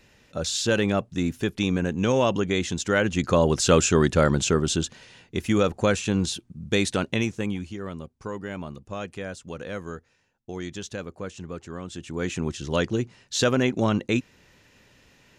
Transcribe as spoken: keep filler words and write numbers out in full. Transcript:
uh, setting up the fifteen-minute no-obligation strategy call with South Shore Retirement Services. If you have questions based on anything you hear on the program, on the podcast, whatever, or you just have a question about your own situation, which is likely, seven eight one eight